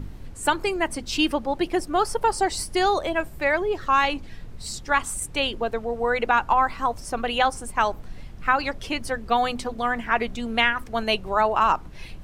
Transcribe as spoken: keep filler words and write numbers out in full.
something that's achievable, because most of us are still in a fairly high stress state, whether we're worried about our health, somebody else's health, how your kids are going to learn how to do math when they grow up.